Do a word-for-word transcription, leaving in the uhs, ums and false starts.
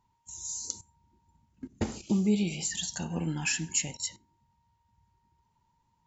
убери весь разговор в нашем чате